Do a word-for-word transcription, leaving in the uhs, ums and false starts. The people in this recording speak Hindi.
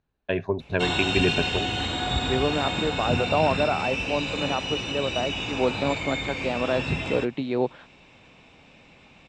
आईफ़ोन सेवनटीन भी ले सकता हूँ। देखो मैं आपको एक बात बताऊं, अगर आईफोन तो मैंने आपको इसलिए बताया क्योंकि बोलते हैं उसमें अच्छा कैमरा है, सिक्योरिटी ये वो।